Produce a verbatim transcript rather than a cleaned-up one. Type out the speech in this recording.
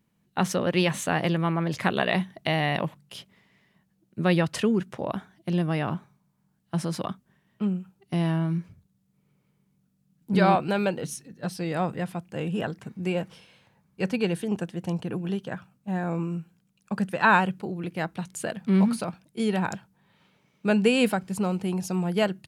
alltså resa eller vad man vill kalla det. Eh, och vad jag tror på. Eller vad jag, alltså så. Mm. Eh, ja, mm. nej men alltså jag, jag fattar ju helt. Det, jag tycker det är fint att vi tänker olika. Um, och att vi är på olika platser mm. också i det här. Men det är ju faktiskt någonting som har hjälpt